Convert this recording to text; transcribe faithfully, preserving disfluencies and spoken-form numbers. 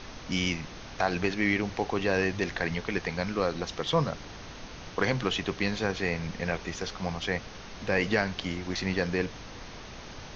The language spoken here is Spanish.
y tal vez vivir un poco ya de, del cariño que le tengan lo, las personas. Por ejemplo, si tú piensas en, en artistas como, no sé, Daddy Yankee, Wisin y Yandel,